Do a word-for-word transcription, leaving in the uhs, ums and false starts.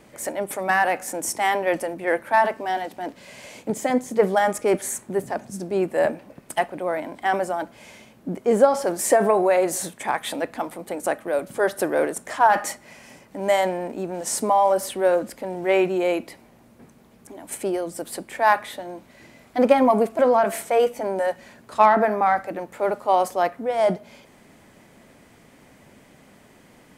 and informatics and standards and bureaucratic management. In sensitive landscapes, this happens to be the Ecuadorian Amazon, is also several waves of traction that come from things like road. First, the road is cut, and then even the smallest roads can radiate, you know, fields of subtraction. And again, while we've put a lot of faith in the carbon market and protocols like REDD,